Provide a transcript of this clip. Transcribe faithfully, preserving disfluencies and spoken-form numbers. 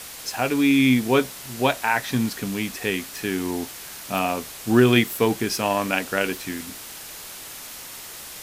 is how do we, what, what actions can we take to uh, really focus on that gratitude?